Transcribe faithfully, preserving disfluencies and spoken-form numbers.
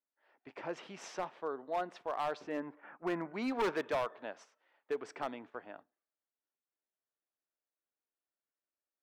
Because he suffered once for our sins when we were the darkness that was coming for him.